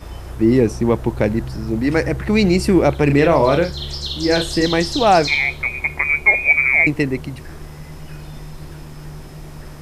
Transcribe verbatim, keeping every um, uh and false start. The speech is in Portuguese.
ver, assim, o apocalipse zumbi. Mas é porque o início, a primeira hora, ia ser mais suave. Entender que, tipo,